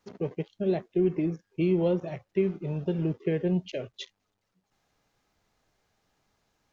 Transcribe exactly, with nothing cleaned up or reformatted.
Professional activities, he was active in the Lutheran Church.